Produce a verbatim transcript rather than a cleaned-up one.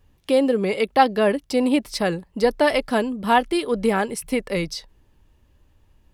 केन्द्रमे एकटा गढ़ चिह्नित छल जतय एखन भारती उद्यान स्थित अछि।